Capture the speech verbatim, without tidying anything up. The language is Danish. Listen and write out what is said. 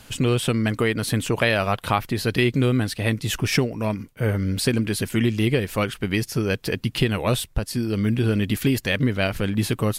sådan noget, som man går ind og censurerer ret kraftigt, så det er ikke noget, man skal have en diskussion om, øhm, selvom det selvfølgelig ligger i folks bevidsthed, at, at de kender jo også partiet og myndighederne, de fleste af dem i hvert fald, lige så godt